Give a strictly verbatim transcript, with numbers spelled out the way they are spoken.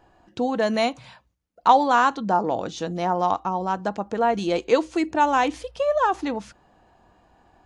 né, ao lado da loja, né, ao lado da papelaria. Eu fui para lá e fiquei lá, falei, vou ficar